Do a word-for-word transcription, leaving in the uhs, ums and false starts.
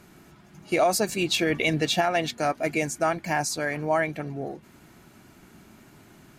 He also featured in the Challenge Cup against Doncaster in Warrington Wold.